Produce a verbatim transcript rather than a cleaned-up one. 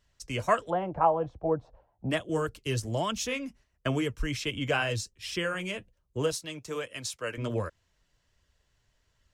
The Heartland College Sports Network is launching, and we appreciate you guys sharing it, listening to it, and spreading the word.